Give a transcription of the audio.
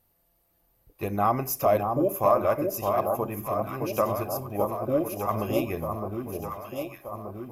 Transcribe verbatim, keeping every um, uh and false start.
Der Namensteil Hofer leitet sich ab von dem Familienstammsitz Borghof am Regen.